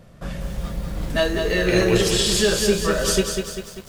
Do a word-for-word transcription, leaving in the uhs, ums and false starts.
Now, uh, this is a secret.